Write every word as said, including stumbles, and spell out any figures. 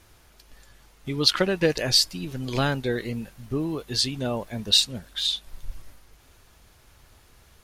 He was credited as Stephen Lander in "Boo, Zino and the Snurks".